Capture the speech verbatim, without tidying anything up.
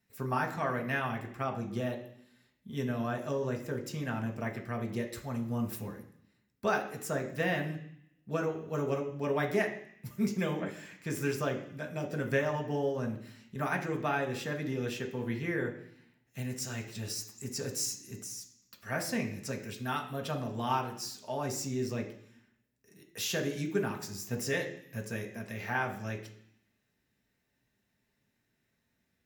For my car right now, I could probably get, you know, I owe like thirteen on it, but I could probably get twenty-one for it. But it's like, then what, what, what, what do I get? you know, because right. there's like nothing available. And, you know, I drove by the Chevy dealership over here and it's like, just, it's, it's, it's depressing. It's like, there's not much on the lot. It's all I see is like Chevy Equinoxes. That's it. That's a, that they have like,